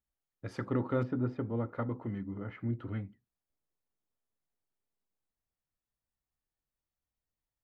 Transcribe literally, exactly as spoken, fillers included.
Essa crocância da cebola acaba comigo, eu acho muito ruim.